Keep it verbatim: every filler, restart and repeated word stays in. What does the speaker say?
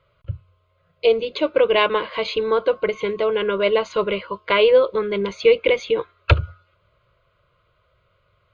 En dicho programa, Hashimoto presenta una novela sobre Hokkaido, donde nació y creció.